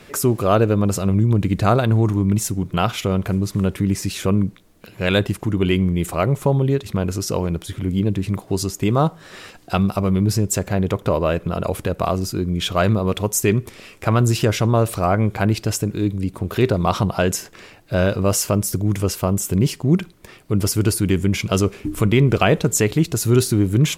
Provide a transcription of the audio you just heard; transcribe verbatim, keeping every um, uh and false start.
So gerade wenn man das anonym und digital einholt, wo man nicht so gut nachsteuern kann, muss man natürlich sich schon relativ gut überlegen, wie man die Fragen formuliert. Ich meine, das ist auch in der Psychologie natürlich ein großes Thema, ähm, aber wir müssen jetzt ja keine Doktorarbeiten auf der Basis irgendwie schreiben, aber trotzdem kann man sich ja schon mal fragen, kann ich das denn irgendwie konkreter machen als äh, was fandst du gut, was fandst du nicht gut und was würdest du dir wünschen? Also von den drei tatsächlich, das würdest du dir wünschen,